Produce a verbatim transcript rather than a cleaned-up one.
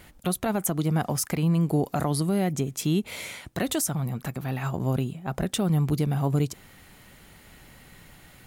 Rozprávať sa budeme o skríningu rozvoja detí. Prečo sa o ňom tak veľa hovorí a prečo o ňom budeme hovoriť?